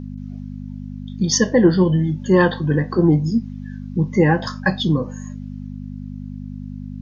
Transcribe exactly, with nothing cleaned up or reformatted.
Il s'appelle aujourd'hui Théâtre de la Comédie ou Théâtre Akimov.